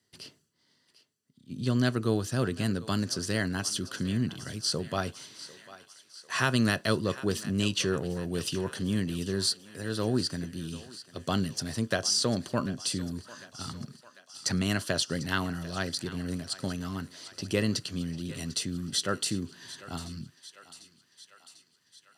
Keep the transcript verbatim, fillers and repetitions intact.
you'll never go without. Again, the abundance is there, and that's through community, right? So by having that outlook with nature or with your community, there's there's always going to be abundance. And I think that's so important to um, to manifest right now in our lives, given everything that's going on, to get into community and to start to um,